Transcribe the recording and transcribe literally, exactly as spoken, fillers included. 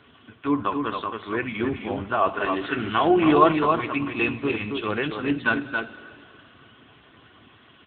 to Doctor Software, you found the authorization. Now you are submitting claim to insurance with that.